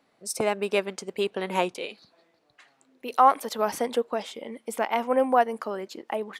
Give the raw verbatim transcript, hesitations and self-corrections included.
to then be given to the people in Haiti? The answer to our central question is that everyone in Worthing College is able to